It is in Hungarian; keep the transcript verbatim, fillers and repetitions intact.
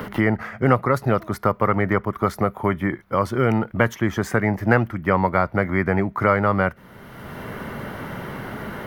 Ön akkor azt nyilatkozta a Paramédia Podcastnak, hogy az ön becslése szerint nem tudja magát megvédeni Ukrajna, mert